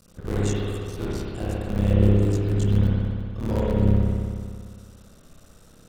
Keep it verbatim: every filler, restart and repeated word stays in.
Preparation officers have commanded this prisoner alone.